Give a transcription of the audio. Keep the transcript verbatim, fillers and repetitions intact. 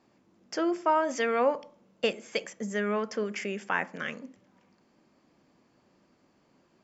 two four zero eight six zero two three five nine